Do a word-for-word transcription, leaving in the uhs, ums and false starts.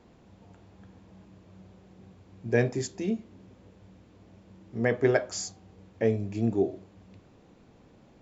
Dentiste, Mepilex and Gingko